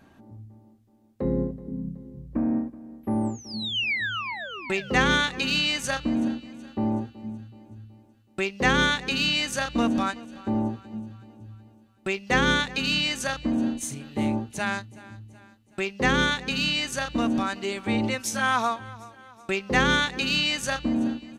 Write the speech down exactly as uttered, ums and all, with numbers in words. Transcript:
We nah ease up. We nah ease up upon. We nah ease up, selector. We nah ease up upon the rhythm sound. We nah ease up.